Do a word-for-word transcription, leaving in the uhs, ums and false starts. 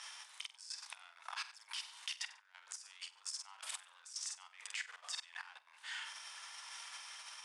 he was um, a Heisman contender, I would say. He was not a finalist, did not make the trip up to Manhattan.